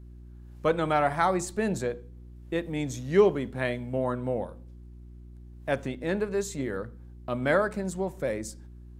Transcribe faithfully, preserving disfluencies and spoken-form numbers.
But no matter how he spends it, it means you'll be paying more and more. At the end of this year, Americans will face